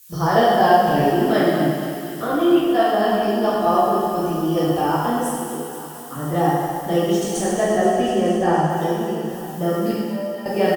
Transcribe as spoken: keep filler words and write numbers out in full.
Bharat try ಮಾಡಿ ಅಮೆರಿಕಾಗ ಹೆಂಗ ಪಾಲ್ಗೊಳ್ಕೋತೀವಿ ಅಂತ ಅನಿಸ್ತು. ಆದ್ರ ನಾ ಇಷ್ಟು ಚಂದ ಕಲ್ತೀನಿ ಅಂತ ನನಗೆ ನಂಬಿಕೆ